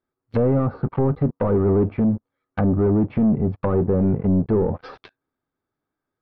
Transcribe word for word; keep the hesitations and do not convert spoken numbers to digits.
They are supported by religion, and religion is by them endorsed.